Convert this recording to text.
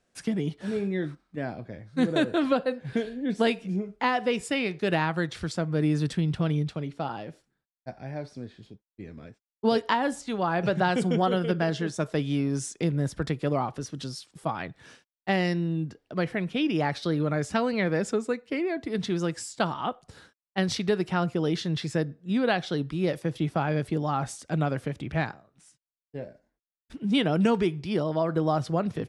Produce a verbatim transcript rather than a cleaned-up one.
skinny. I mean, you're yeah okay, whatever. But you're like, at, they say a good average for somebody is between twenty and twenty-five. I have some issues with B M I. Well, as do I, but that's one of the measures that they use in this particular office, which is fine. And my friend Katie, actually, when I was telling her this, I was like, Katie, and she was like, stop. And she did the calculation. She said, you would actually be at fifty-five if you lost another fifty pounds. Yeah. You know, no big deal. I've already lost one hundred